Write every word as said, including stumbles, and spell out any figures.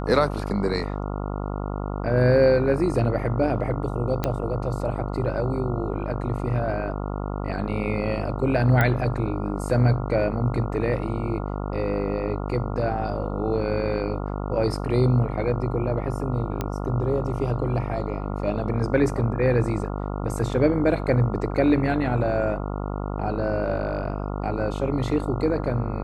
ايه رايك في اسكندريه؟ آه لذيذ، انا بحبها، بحب خروجاتها خروجاتها الصراحه كتيره قوي، والاكل فيها يعني كل انواع الاكل. السمك آه، ممكن تلاقي آه كبده و... وايس كريم والحاجات دي كلها. بحس ان الاسكندريه دي فيها كل حاجه يعني، فانا بالنسبه لي اسكندريه لذيذه. بس الشباب امبارح كانت بتتكلم يعني على على على شرم الشيخ وكده. كان